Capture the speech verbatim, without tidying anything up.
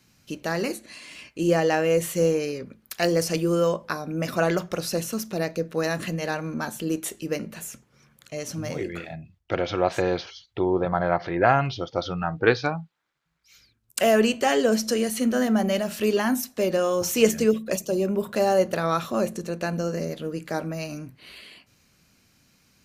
digitales y a la vez eh, les ayudo a mejorar los procesos para que puedan generar más leads y ventas. Eso me Muy dedico. bien. ¿Pero eso lo haces tú de manera freelance o estás en una empresa? Eh, ahorita lo estoy haciendo de manera freelance, pero sí Muy estoy, bien. bus- estoy en búsqueda de trabajo, estoy tratando de reubicarme